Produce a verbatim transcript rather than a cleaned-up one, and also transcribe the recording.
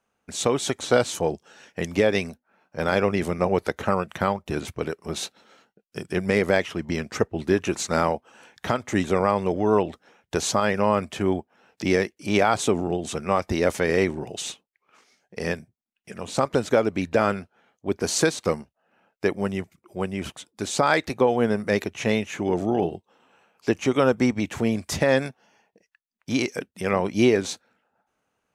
so successful in getting, and I don't even know what the current count is, but it was, it, it may have actually been in triple digits now, countries around the world to sign on to the EASA rules and not the F A A rules. And, you know, something's got to be done with the system that when you when you decide to go in and make a change to a rule, that you're going to be between ten, you know, years